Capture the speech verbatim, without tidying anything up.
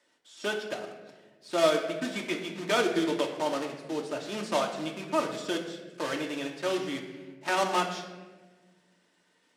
Search data. So because you can, you can go to google dot com, I think it's forward slash insights, and you can kind of just search for anything and it tells you how much